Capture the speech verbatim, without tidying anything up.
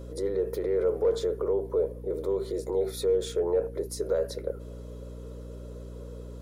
В Диле три рабочих группы, и в двух из них все еще нет председателя.